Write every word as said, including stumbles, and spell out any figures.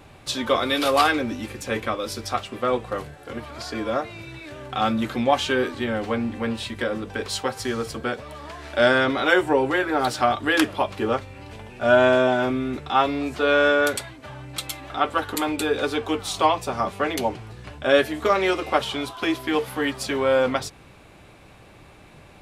You've got an inner lining that you could take out that's attached with Velcro. Don't know if you can see that. And you can wash it, you know, when when you get a little bit sweaty a little bit. Um, and overall, really nice hat, really popular. Um, and uh, I'd recommend it as a good starter hat for anyone. Uh, if you've got any other questions, please feel free to uh, message.